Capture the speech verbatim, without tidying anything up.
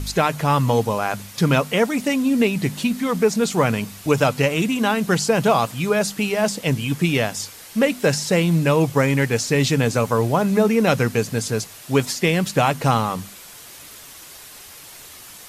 dot com mobile app to mail everything you need to keep your business running with up to eighty-nine percent off U S P S and U P S. Make the same no-brainer decision as over one million other businesses with Stamps dot com.